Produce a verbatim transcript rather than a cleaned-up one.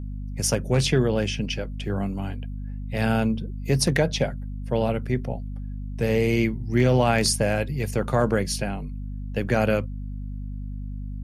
It's like, what's your relationship to your own mind? And it's a gut check for a lot of people. They realize that if their car breaks down, they've got to